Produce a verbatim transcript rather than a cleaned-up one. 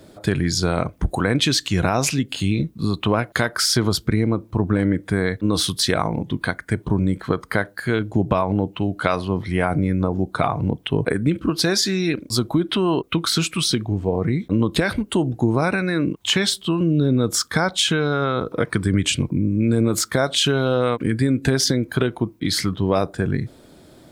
за поколенчески разлики, за това как се възприемат проблемите на социалното, как те проникват, как глобалното оказва влияние на локалното. Едни процеси, за които тук също се говори, но тяхното обговаряне често не надскача академично, не надскача един тесен кръг от изследователи.